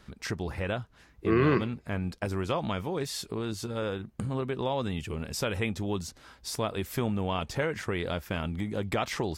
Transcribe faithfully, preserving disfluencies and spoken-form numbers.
triple header in mm. Melbourne, and as a result, my voice was uh, a little bit lower than usual. And it started heading towards slightly film noir territory, I found, a guttural